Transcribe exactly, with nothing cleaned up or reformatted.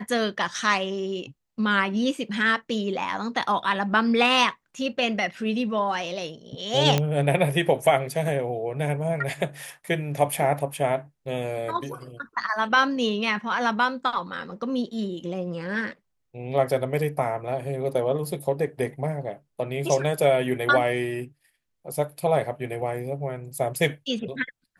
เจอกับใครมายี่สิบห้าปีแล้วตั้งแต่ออกอัลบั้มแรกที่เป็นแบบ Pretty Boy อะไรอย่างเงี้เออยอันนั้นอะที่ผมฟังใช่โอ้โหนานมากนะขึ้นท็อปชาร์ตท็อปชาร์ตเออก็บิฟังตั้งแต่อัลบั้มนี้ไงเพราะอัลบั้มต่อมามันก็มีอีกอะไรเงี้ยอืมหลังจากนั้นไม่ได้ตามแล้วเฮ้ยแต่ว่ารู้สึกเขาเด็กๆมากอ่ะตอนนี้ไม่ใช่เขาน่าจะอยู่ในวัยสักเท่าไหร่ครับอยู่ในวัยสักประมาณสามสิบสี่สิบห้า